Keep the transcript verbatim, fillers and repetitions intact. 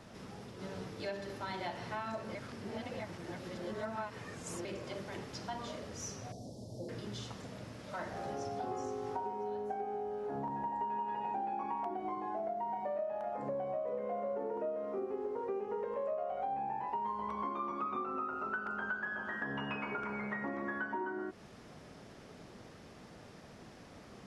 You have to find out how there are different touches for each part of this piece.